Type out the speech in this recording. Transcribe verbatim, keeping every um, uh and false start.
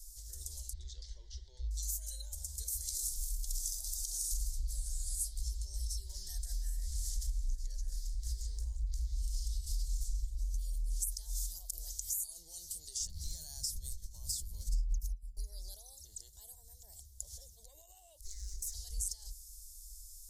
You're the one who's approachable. You front it up. Good for you. People like you will never matter. Forget her. Prove her wrong. I don't want to be anybody's stuff. Help me with this. On one condition. You gotta ask me in your monster voice. From when we were little? Mm-hmm. I don't remember it. Okay. Whoa, whoa, whoa! Somebody's stuff.